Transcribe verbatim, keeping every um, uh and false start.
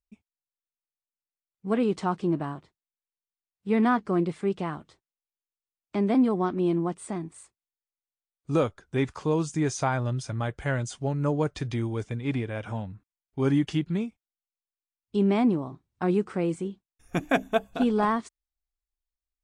What are you talking about? You're not going to freak out. And then you'll want me in what sense? Look, they've closed the asylums and my parents won't know what to do with an idiot at home. Will you keep me? Emmanuel, are you crazy? He laughs.